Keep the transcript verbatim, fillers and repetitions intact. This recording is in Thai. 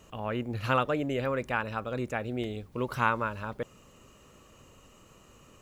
อ๋อทางเราก็ยินดีให้บริการนะครับแล้วก็ดีใจที่มีลูกค้ามานะครับ